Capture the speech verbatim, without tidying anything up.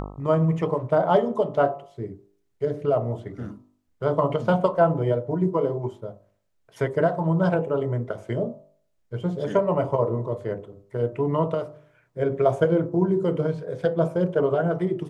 no hay mucho contacto. Hay un contacto, sí, que es la música. Mm, Entonces, cuando tú estás mm, tocando y al público le gusta, se crea como una retroalimentación. Eso es, eso es lo sí, mejor de un concierto, que tú notas el placer del público, entonces ese placer te lo dan a ti y tú